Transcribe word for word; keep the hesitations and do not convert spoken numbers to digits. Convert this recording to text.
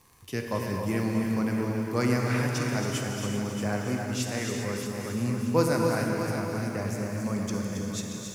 که غافلگیرمون میکنه و گاهی هم هرچی تلاش میکنیم و درهای بیشتری رو باز میکنیم بازم تعلیم زبانی در ذهن ما ایجاد نمیشه.